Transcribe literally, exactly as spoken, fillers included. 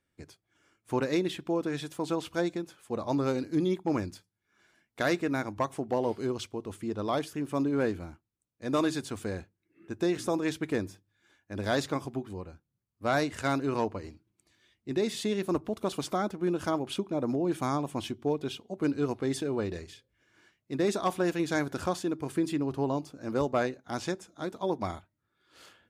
Voor de ene supporter is het vanzelfsprekend, voor de andere een uniek moment. Kijken naar een bak vol ballen op Eurosport of via de livestream van de UEFA. En dan is het zover. De tegenstander is bekend en de reis kan geboekt worden. Wij gaan Europa in. In deze serie van de podcast van Staantribune gaan we op zoek naar de mooie verhalen van supporters op hun Europese away days. In deze aflevering zijn we te gast in de provincie Noord-Holland en wel bij A Z uit Alkmaar.